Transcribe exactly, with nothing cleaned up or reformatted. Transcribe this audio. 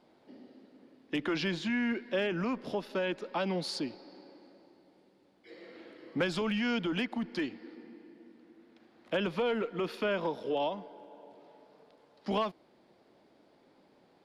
et que Jésus est le prophète annoncé. Mais au lieu de l'écouter, elles veulent le faire roi pour avoir